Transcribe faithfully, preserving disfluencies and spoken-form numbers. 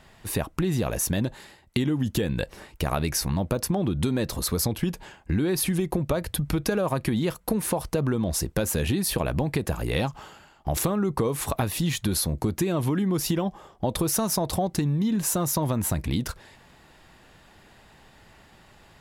faire plaisir la semaine et le week-end, car avec son empattement de deux mètres soixante-huit, le S U V compact peut alors accueillir confortablement ses passagers sur la banquette arrière. Enfin, le coffre affiche de son côté un volume oscillant entre cinq cent trente et mille cinq cent vingt-cinq litres,